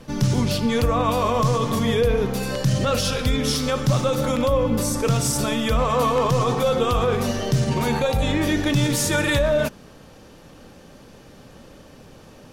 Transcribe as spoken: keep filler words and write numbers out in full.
Уж не радует наша вишня под окном с красной ягодой. Мы ходили к ней все реже.